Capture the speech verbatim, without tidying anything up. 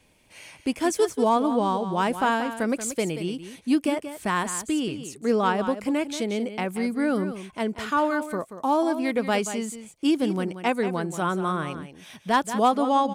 Because with wall-to-wall Wi-Fi from Xfinity, you get fast speeds, reliable connection in every room, and power for all of your devices, even when everyone's online. That's wall-to-wall